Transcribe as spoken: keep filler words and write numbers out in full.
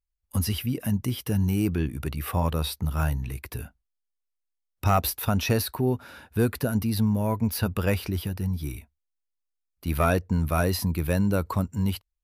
und sich wie ein dichter Nebel über die vordersten Reihen legte. Papst Francesco wirkte an diesem Morgen zerbrechlicher denn je. Die weiten weißen Gewänder konnten nicht